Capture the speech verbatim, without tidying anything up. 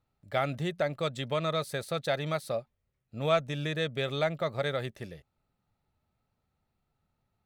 ଗାନ୍ଧୀ ତାଙ୍କ ଜୀବନର ଶେଷ ଚାରି ମାସ ନୂଆଦିଲ୍ଲୀରେ ବିର୍ଲାଙ୍କ ଘରେ ରହିଥିଲେ ।